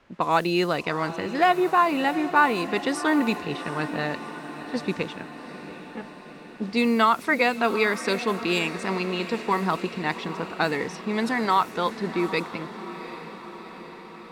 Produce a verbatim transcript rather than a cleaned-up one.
body, like, everyone says, "Love your body, love your body," but just learn to be patient with it. Just be patient. Do not forget that we are social beings and we need to form healthy connections with others. Humans are not built to do big things